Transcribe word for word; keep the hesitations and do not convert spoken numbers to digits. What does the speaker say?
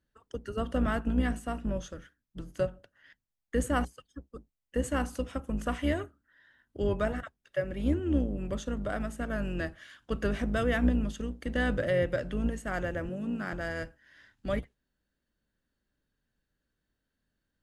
كنت ظابطة ميعاد نومي على الساعة اتناشر بالظبط. تسعة الصبح كنت تسعة الصبح كنت صاحية وبلعب تمرين وبشرب بقى مثلا. كنت بحب أوي أعمل مشروب كده، ب- بقدونس على ليمون على مية.